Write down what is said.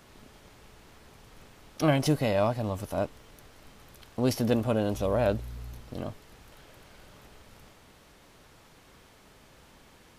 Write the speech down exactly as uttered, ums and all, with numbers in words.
Alright, two K O, I can live with that. At least it didn't put it into red, you know.